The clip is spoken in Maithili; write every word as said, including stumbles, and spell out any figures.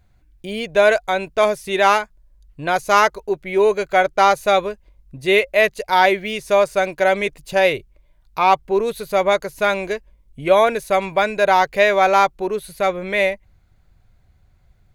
ई दर अन्तःशिरा नशाक उपयोगकर्तासभ जे एचआइवी सँ सङ्क्रमित छै, आ पुरुषसभक सङ्ग यौन सम्बन्ध राखयवला पुरुषसभमे।